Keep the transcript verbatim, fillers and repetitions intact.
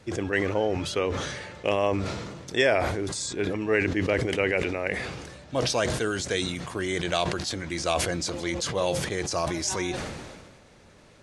and bring it home. So, um, yeah, it was, I'm ready to be back in the dugout tonight. Much like Thursday, you created opportunities offensively, twelve hits, obviously.